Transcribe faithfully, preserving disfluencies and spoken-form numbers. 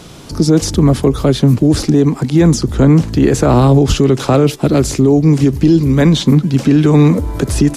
Gesetzt, um erfolgreich im Berufsleben agieren zu können. Die S R H Hochschule Calw hat als Slogan: Wir bilden Menschen. Die Bildung bezieht